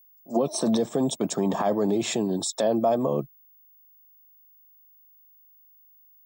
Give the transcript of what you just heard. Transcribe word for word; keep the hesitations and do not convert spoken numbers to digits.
What's the difference between hibernation and standby mode?